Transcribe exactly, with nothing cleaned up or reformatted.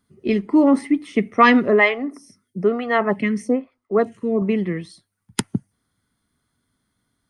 Il court ensuite chez Prime Alliance, Domina Vacanze, Webcore Builders.